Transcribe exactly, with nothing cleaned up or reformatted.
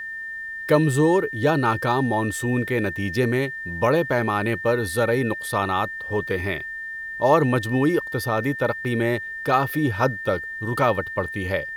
کمزور یا ناکام مانسون کے نتیجے میں بڑے پیمانے پر زرعی نقصانات ہوتے ہیں اور مجموعی اقتصادی ترقی میں کافی حد تک رکاوٹ پڑتی ہے۔